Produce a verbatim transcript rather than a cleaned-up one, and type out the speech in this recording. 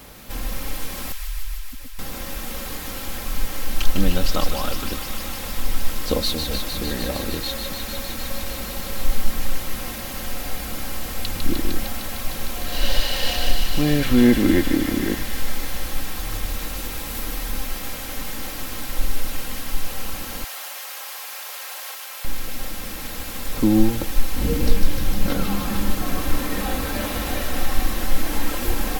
I mean, that's not why, but it's also very obvious. Weird, weird, weird, weird, weird. Cool.